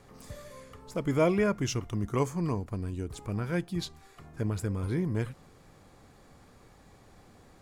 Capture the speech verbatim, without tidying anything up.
Στα πηδάλια, πίσω από το μικρόφωνο, ο Παναγιώτης Παναγάκης. Θα είμαστε μαζί μέχρι